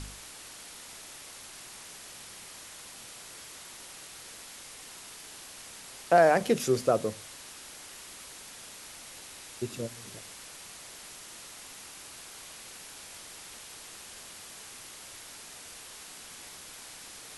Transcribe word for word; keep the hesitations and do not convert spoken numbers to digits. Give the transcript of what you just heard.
Eh, anche io ci sono stato. Diciamo.